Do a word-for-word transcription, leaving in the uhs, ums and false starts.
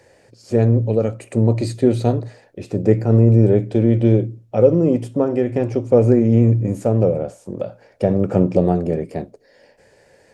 Zen olarak tutunmak istiyorsan işte dekanıydı, rektörüydü. Aranı iyi tutman gereken çok fazla iyi insan da var aslında. Kendini kanıtlaman gereken.